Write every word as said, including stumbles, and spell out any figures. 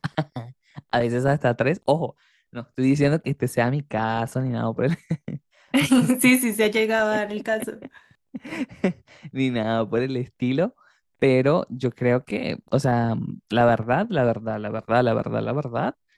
A veces hasta tres. Ojo, no estoy diciendo que este sea mi caso ni nada por el, Sí, sí, se ha llegado a dar el caso. ni nada por el estilo, pero yo creo que, o sea, la verdad, la verdad, la verdad, la verdad, la verdad.